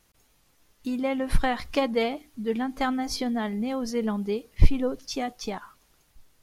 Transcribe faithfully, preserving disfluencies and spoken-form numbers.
Il est le frère cadet de l'international néo-zélandais Philo Tiatia.